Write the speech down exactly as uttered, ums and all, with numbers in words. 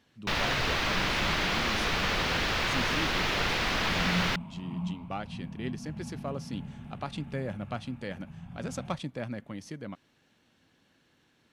do de, de embate entre eles, sempre se fala assim, a parte interna, a parte interna. Mas essa parte interna é conhecida, é